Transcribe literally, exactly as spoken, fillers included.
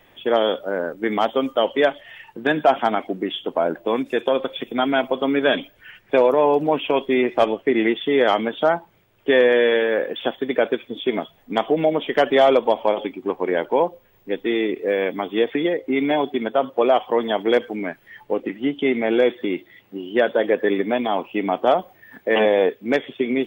σειρά ε, βημάτων τα οποία δεν τα είχαν ακουμπήσει στο παρελθόν και τώρα τα ξεκινάμε από το μηδέν. Θεωρώ όμως ότι θα δοθεί λύση άμεσα και σε αυτή την κατεύθυνση είμαστε. Να πούμε όμως και κάτι άλλο που αφορά το κυκλοφοριακό, γιατί ε, μας διέφυγε, είναι ότι μετά από πολλά χρόνια βλέπουμε ότι βγήκε η μελέτη για τα εγκατελειμμένα οχήματα. Ε, μέχρι στιγμής